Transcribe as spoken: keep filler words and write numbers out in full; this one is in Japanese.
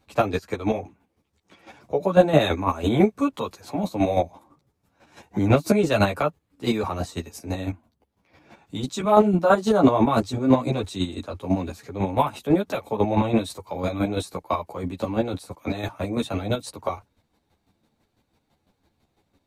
きたんですけども、ここでね、まあインプットってそもそも二の次じゃないかっていう話ですね。一番大事なのはまあ自分の命だと思うんですけども、まあ人によっては子供の命とか親の命とか恋人の命とかね、配偶者の命とか、